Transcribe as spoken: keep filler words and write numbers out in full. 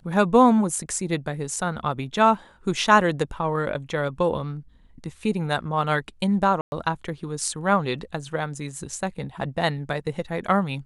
Rehoboam was succeeded by his son Abijah, who shattered the power of Jeroboam, defeating that monarch in battle after he was surrounded, as Ramses the Second had been by the Hittite army.